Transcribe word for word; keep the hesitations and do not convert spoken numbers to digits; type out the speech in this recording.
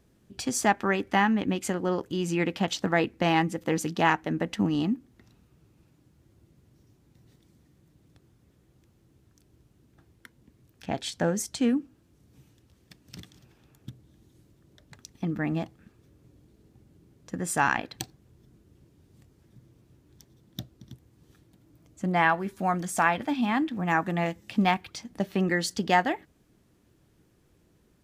to separate them. It makes it a little easier to catch the right bands if there's a gap in between. Catch those two and bring it to the side. So now we form the side of the hand. We're now going to connect the fingers together.